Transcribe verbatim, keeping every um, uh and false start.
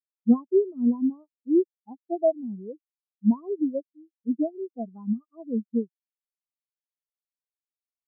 ગ્વાટેમાલામાં વીસ ઓક્ટોબરના રોજ બાળ દિવસની ઉજવણી કરવામાં આવે છે.